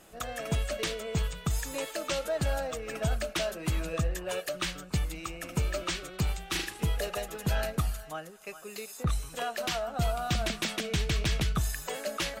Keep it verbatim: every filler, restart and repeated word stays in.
මල් කැකුලිට රහසේ